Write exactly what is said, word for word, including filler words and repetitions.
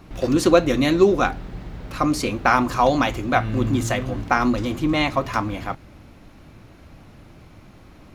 ผมรู้สึกว่าเดี๋ยวนี้ลูกอ่ะทำเสียงตามเขาหมายถึงแบบหงุดหงิดใส่ผมตามเหมือนอย่างที่แม่เขาทำไงครับ